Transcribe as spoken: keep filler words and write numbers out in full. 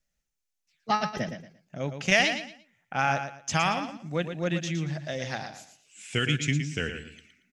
Locked-in. Okay. Uh, Tom, what, what did you have? thirty-two thirty.